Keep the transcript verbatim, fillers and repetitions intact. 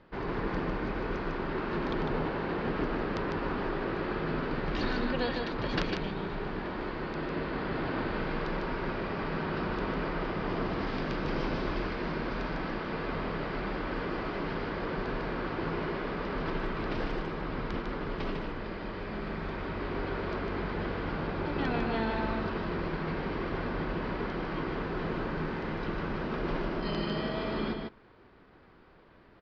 サングラスとかしてるね。